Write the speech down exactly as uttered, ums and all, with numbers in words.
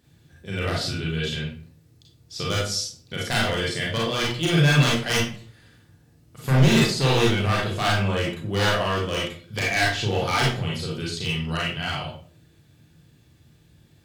in the rest of the division. So that's that's kind of where they stand. But like even then, like I, for me, it's still even hard to find like where are like the actual high points of this team right now.